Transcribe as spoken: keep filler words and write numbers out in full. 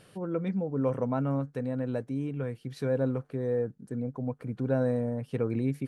Por lo mismo, pues, los romanos tenían el latín, los egipcios eran los que tenían como escritura de jeroglífica